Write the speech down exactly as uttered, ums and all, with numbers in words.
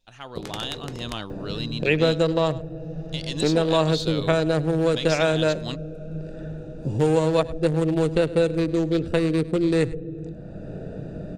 how reliant on him I really need to be. عباد الله إن الله سبحانه وتعالى هو وحده المتفرد بالخير كله